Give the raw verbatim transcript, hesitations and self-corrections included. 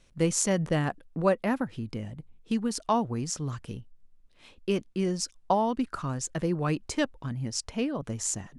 They said that, whatever he did, he was always lucky. It is all because of a white tip on his tail, they said.